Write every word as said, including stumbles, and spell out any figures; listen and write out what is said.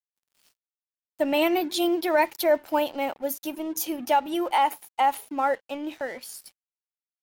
The managing director appointment was given to W. F. F. Martin Hurst.